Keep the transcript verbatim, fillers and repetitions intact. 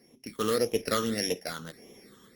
di coloro che trovi nelle camere.